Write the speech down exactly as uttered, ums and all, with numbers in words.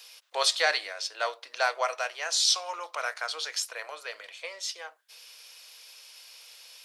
¿Vos qué harías? ¿La, la guardarías solo para casos extremos de emergencia?